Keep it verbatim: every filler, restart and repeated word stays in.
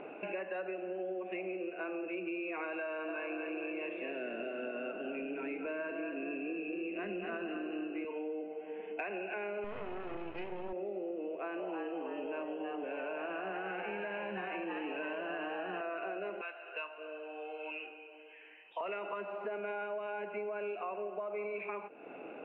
بالروح من أمره على من يشاء من عباده أن أنذروا أن أنذروا أنه لا إله إلا أنا فاتقون. خلق السماوات والأرض بالحق